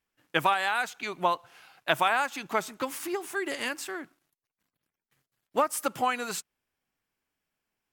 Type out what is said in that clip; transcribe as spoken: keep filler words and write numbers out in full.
If I ask you, well, if I ask you a question, go feel free to answer it. What's the point of this?